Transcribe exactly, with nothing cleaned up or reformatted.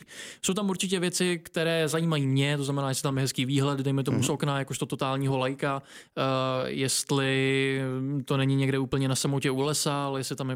Jsou tam určitě věci, které zajímají mě, to znamená, jestli tam je hezký výhled, dejme tomu mm. z okna, jakožto totálního lajka, uh, jestli to není někde úplně na samotě u lesa, ale jestli tam je